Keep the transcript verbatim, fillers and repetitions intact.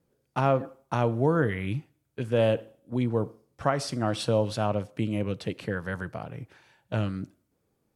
I I worry that we were pricing ourselves out of being able to take care of everybody. Um,